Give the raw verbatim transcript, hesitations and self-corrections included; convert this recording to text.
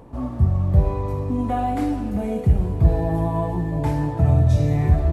ได้ไม่เท่า